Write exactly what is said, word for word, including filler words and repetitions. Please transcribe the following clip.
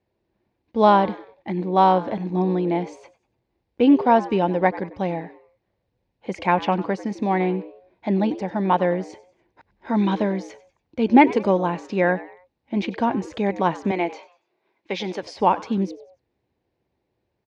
Blood and love and loneliness. Bing Crosby on the record player. His couch on Christmas morning, and late to her mother's. Her mother's. They'd meant to go last year, and she'd gotten scared last minute. Visions of SWAT teams